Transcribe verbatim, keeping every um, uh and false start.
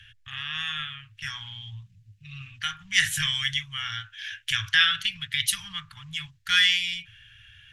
Ờ, kiểu ừ, tao cũng biết rồi nhưng mà kiểu tao thích mấy cái chỗ mà có nhiều cây